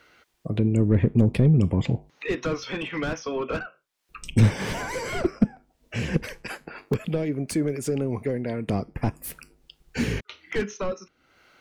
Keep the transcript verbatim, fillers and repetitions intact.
I didn't know Rohypnol came in a bottle. It does when you mass order. We're not even two minutes in and we're going down a dark path. Good start to